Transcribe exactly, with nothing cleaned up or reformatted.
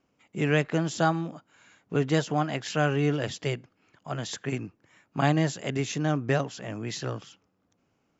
He reckons some will just want extra real estate on a screen minus additional bells and whistles